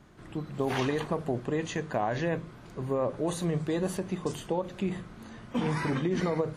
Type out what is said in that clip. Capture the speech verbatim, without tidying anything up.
Tudi dolgoletno povprečje kaže v oseminpetdesetih odstotkih in približno v